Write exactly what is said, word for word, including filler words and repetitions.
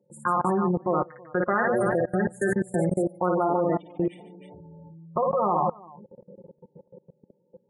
outlined in the book, regardless of their current circumstances or level of education. Overall,